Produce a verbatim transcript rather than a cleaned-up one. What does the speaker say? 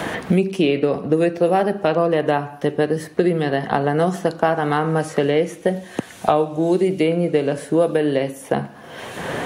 Mi chiedo dove trovare parole adatte per esprimere alla nostra cara Mamma Celeste auguri degni della sua bellezza.